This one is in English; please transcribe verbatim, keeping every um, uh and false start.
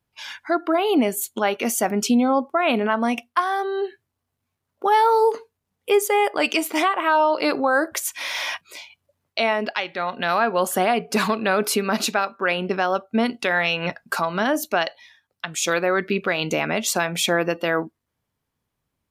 her brain is like a seventeen-year-old brain. And I'm like, um, well, is it? Like, is that how it works? And I don't know. I will say I don't know too much about brain development during comas, but I'm sure there would be brain damage. So I'm sure that there